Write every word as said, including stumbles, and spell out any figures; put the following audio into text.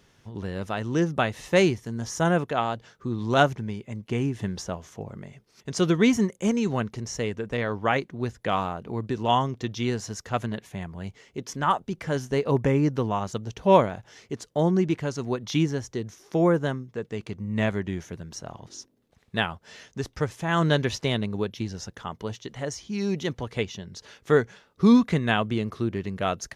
live. I live by faith in the Son of God who loved me and gave himself for me. And so the reason anyone can say that they are right with God or belong to Jesus' covenant family, it's not because they obeyed the laws of the Torah. It's only because of what Jesus did for them that they could never do for themselves. Now, this profound understanding of what Jesus accomplished, it has huge implications for who can now be included in God's